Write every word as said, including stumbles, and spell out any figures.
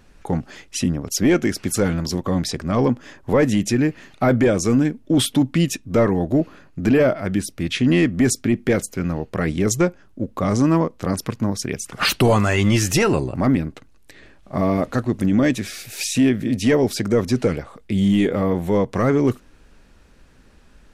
синего цвета и специальным звуковым сигналом, водители обязаны уступить дорогу для обеспечения беспрепятственного проезда указанного транспортного средства. Что она и не сделала. Момент. Как вы понимаете, все, дьявол всегда в деталях. И в правилах